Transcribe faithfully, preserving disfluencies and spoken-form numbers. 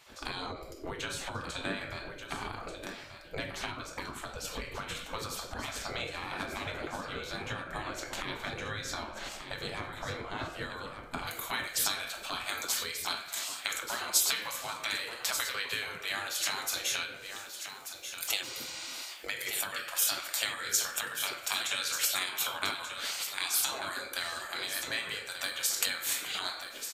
Um, we just heard today that we just uh, today Nick Chubb is out for this week, which was a surprise to me. Uh, it's not even hard. He was injured. Apparently it's a calf injury. So if you have Kareem Hunt, you're uh, quite excited to play him this week. But if the Browns stick with what they typically do, D'Ernest Johnson should, you know, maybe thirty percent of the carries or thirty percent of touches or snaps or whatever, uh, somewhere in there. I mean, it may be that they just give Hunt